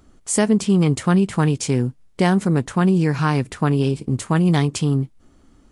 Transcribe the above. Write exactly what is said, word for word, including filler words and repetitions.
seventeen in twenty twenty-two, down from a twenty-year high of twenty-eight in twenty nineteen.